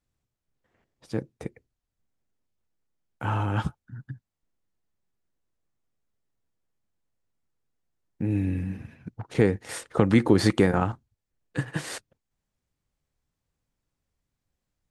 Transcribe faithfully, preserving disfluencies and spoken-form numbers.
진짜 대- 아, 음, 오케이. 그걸 믿고 있을게, 나.